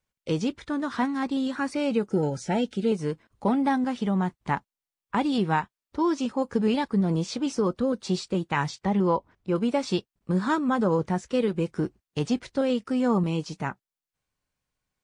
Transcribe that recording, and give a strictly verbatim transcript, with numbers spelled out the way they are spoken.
エジプトの反アリー派勢力を抑えきれず、混乱が広まった。アリーは、当時北部イラクの西ビスを統治していたアシュタルを呼び出し、ムハンマドを助けるべく、エジプトへ行くよう命じた。